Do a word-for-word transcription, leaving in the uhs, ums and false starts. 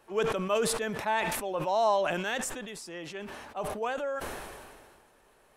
with the most impactful of all, and that's the decision of whether